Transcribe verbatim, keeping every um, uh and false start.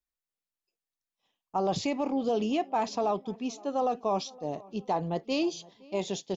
A la seva rodalia passa l'Autopista de la Costa i, tanmateix, és estació